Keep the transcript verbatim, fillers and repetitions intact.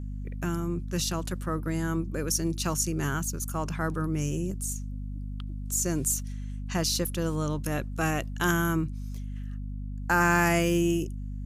um, the shelter program. It was in Chelsea, Mass. It was called Harbor Me. It's since has shifted a little bit, but um, I